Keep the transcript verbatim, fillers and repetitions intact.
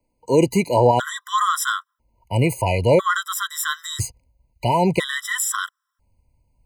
अर्थीक अहवाल बरो आसा आनी फायदोय वाडत आसा दिसान दीस काम केल्याचें सार